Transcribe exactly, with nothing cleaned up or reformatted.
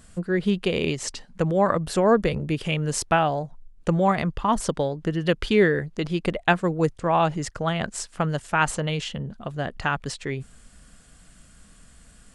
longer he gazed, the more absorbing became the spell, the more impossible did it appear that he could ever withdraw his glance from the fascination of that tapestry.